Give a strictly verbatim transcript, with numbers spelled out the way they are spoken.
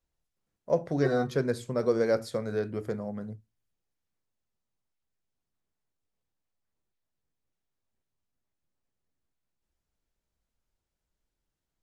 Oppure non c'è nessuna correlazione dei due fenomeni.